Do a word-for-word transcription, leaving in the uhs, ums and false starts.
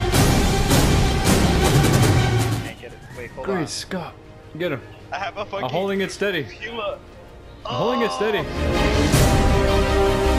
Wait, hold Great on. Scott. Get him. I have a fucking... I'm holding it steady. I'm holding it steady.